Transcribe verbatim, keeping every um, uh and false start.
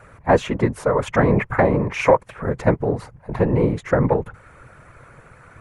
As she did so, a strange pain shot through her temples, and her knees trembled.